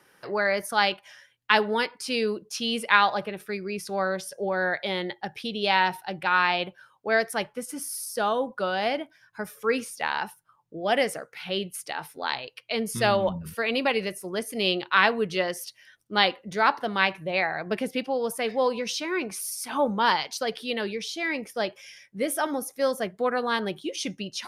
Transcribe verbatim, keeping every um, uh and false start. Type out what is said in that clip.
where it's like, I want to tease out like in a free resource or in a P D F, a guide where it's like, this is so good, her free stuff. What is her paid stuff like? And so mm. for anybody that's listening, I would just like drop the mic there, because people will say, well, you're sharing so much. Like, you know, you're sharing like, this almost feels like borderline, like you should be